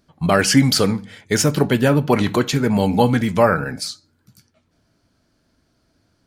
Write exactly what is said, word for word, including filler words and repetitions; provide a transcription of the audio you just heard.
Bart Simpson es atropellado por el coche de Montgomery Burns.